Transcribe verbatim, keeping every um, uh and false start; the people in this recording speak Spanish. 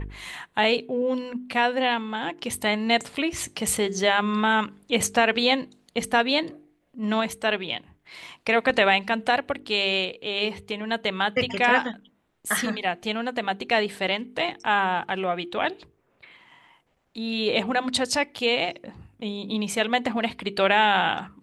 Hay un K-drama que está en Netflix que se llama Estar bien, está bien, no estar bien. Creo que te va a encantar porque es- tiene una ¿De qué temática, trata? sí, Ajá. mira, tiene una temática diferente a, a lo habitual. Y es una muchacha que i- inicialmente es una escritora